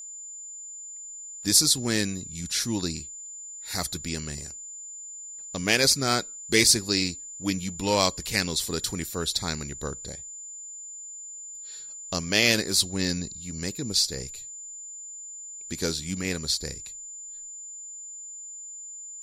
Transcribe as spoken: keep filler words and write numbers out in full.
This is when you truly have to be a man. A man is not basically when you blow out the candles for the twenty-first time on your birthday. A man is when you make a mistake because you made a mistake.